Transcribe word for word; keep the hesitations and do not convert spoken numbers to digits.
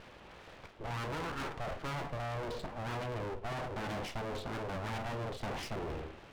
Lama adanya flows running in both directions on the wagon section.